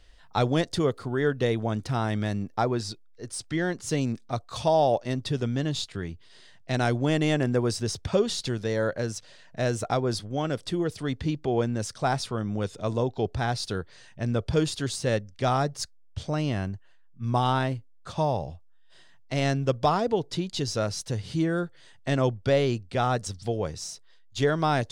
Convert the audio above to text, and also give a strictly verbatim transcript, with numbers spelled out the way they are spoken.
I went to a career day one time, and I was experiencing a call into the ministry. And I went in, and there was this poster there as as I was one of two or three people in this classroom with a local pastor. And the poster said, God's plan, my call. And the Bible teaches us to hear and obey God's voice. Jeremiah